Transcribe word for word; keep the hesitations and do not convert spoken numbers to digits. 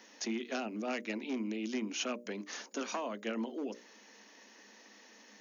till järnvägen inne i Linköping där högar med åt